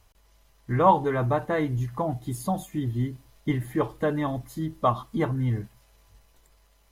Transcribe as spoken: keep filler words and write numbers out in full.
Lors de la bataille du camp qui s'ensuivit, ils furent anéantis par Eärnil.